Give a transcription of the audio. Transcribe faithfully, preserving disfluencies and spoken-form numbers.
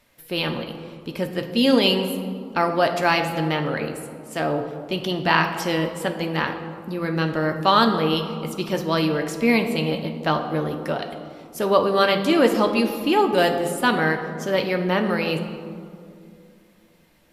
family, because the feelings are what drives the memories. So thinking back to something that you remember fondly, it's because while you were experiencing it, it felt really good. So what we want to do is help you feel good this summer so that your memories